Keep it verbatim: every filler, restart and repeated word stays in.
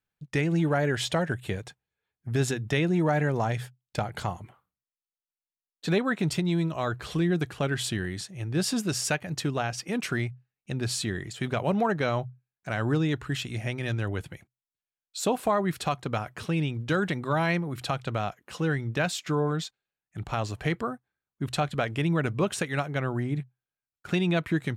Daily Writer Starter Kit, visit daily writer life dot com. Today we're continuing our Clear the Clutter series, and this is the second to last entry in this series. We've got one more to go, and I really appreciate you hanging in there with me. So far, we've talked about cleaning dirt and grime. We've talked about clearing desk drawers and piles of paper. We've talked about getting rid of books that you're not going to read, cleaning up your computer